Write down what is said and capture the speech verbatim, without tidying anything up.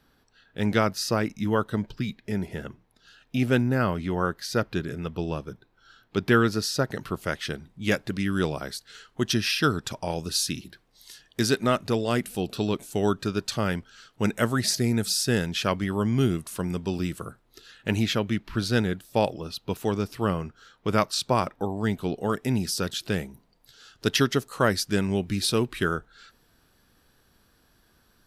In God's sight you are complete in him. Even now you are accepted in the Beloved. But there is a second perfection yet to be realized, which is sure to all the seed. Is it not delightful to look forward to the time when every stain of sin shall be removed from the believer, and he shall be presented faultless before the throne, without spot or wrinkle or any such thing? The church of Christ then will be so pure